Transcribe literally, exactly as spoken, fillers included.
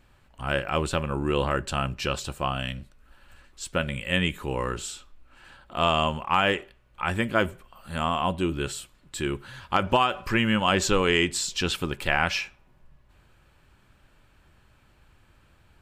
I, I was having a real hard time justifying spending any cores. Um, I I think I've, you know, I'll do this too. I've bought premium I S O eights just for the cache.